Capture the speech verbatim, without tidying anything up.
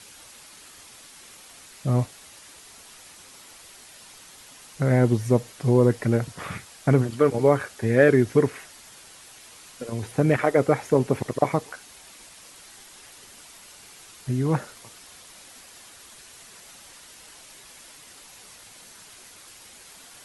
اه. ايه بالظبط، هو ده الكلام. انا بالنسبه لي الموضوع اختياري صرف. لو مستني حاجه تحصل تفرحك. ايوه.